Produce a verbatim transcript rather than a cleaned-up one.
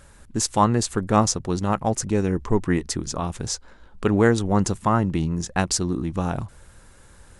This fondness for gossip was not altogether appropriate to his office, but where is one to find beings absolutely vile?